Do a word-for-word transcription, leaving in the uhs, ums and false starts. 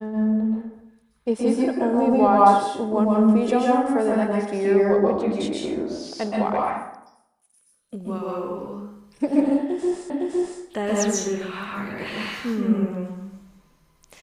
If you could only watch one movie genre for the next year, what would you choose and why? Whoa. That is really hard. Hmm.